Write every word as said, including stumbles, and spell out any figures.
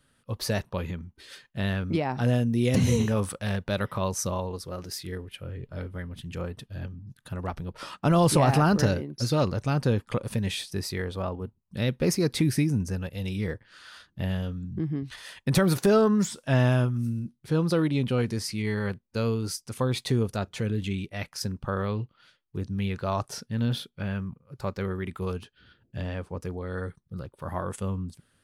upset by him. Um, yeah. And then the ending of uh, Better Call Saul as well this year, which I, I very much enjoyed, um, kind of wrapping up. And also yeah, Atlanta brilliant. as well. Atlanta cl- finished this year as well with uh, basically had two seasons in a, in a year. Um, mm-hmm. In terms of films, um, films I really enjoyed this year, those, the first two of that trilogy, X and Pearl, with Mia Goth in it. Um, I thought they were really good uh, for what they were, like for horror films.